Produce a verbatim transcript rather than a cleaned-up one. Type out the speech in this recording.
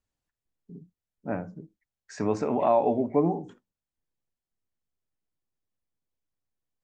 É, se você, quando